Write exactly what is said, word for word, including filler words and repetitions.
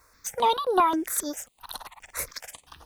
neunundneunzig